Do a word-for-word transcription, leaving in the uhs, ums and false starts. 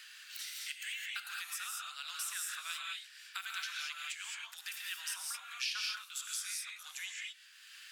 Et puis, à côté de ça, on a lancé un travail avec la Chambre d'agriculture pour définir ensemble une charte de ce que c'est un produit